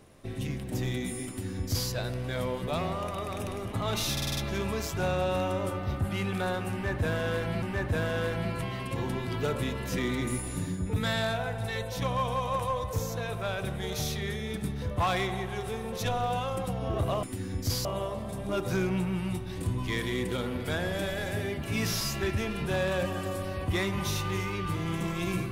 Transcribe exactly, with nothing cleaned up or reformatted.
Gitti senle olan aşkımızda, bilmem neden neden burada bitti. Meğer ne çok severmişim, ayrılınca anladım. Geri dönmek istedim de gençliğimi